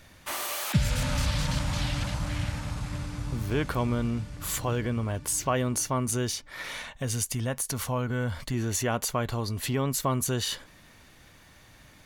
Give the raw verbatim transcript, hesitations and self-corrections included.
Willkommen, Folge Nummer zweiundzwanzig. Es ist die letzte Folge dieses Jahr zwanzig vierundzwanzig.